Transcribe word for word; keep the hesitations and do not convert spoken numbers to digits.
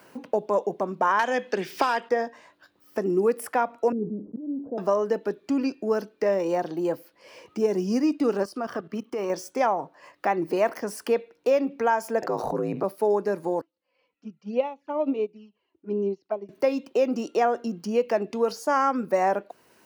op 'n openbare private vennootskap om die gewilde Petuli-oord te herleef. Deur hierdie toerismegebied te herstel, kan werk geskep en plaaslike groei bevorder word. Die D A sal met die munisipaliteit en die L I D kantoor saamwerk